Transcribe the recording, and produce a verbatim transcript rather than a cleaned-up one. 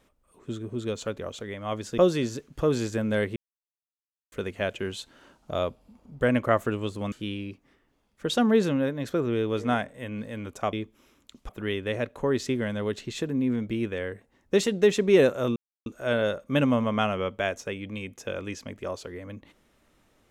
who's who's going to start the All-Star game. Obviously, Posey's, Posey's in there he, for the catchers. Uh, Brandon Crawford was the one he, for some reason, inexplicably, was not in, in the top three. They had Corey Seager in there, which he shouldn't even be there. There should there should be a, a, a minimum amount of at-bats that you need to at least make the All-Star game. And